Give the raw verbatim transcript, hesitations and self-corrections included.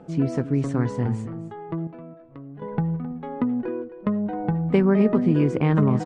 use of resources. They were able to use animals